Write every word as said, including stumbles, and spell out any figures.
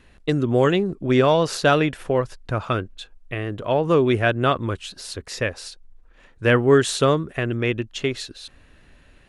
In the morning we all sallied forth to hunt, and although we had not much success, there were some animated chases.